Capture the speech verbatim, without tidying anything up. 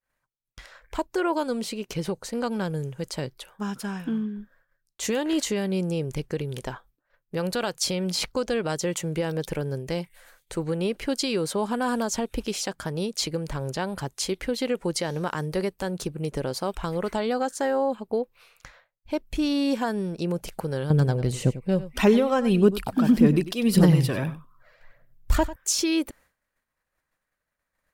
팥 들어간 음식이 계속 생각나는 회차였죠. 맞아요. 음. 주연이 주연이님 댓글입니다. 명절 아침 식구들 맞을 준비하며 들었는데 두 분이 표지 요소 하나하나 살피기 시작하니 지금 당장 같이 표지를 보지 않으면 안 되겠다는 기분이 들어서 방으로 달려갔어요 하고 해피한 이모티콘을 하나 남겨주셨고요. 달려가는 이모티콘 같아요. 느낌이 전해져요. 네. 팥이